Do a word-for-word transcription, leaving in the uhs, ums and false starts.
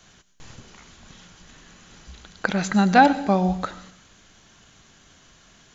краснодар паок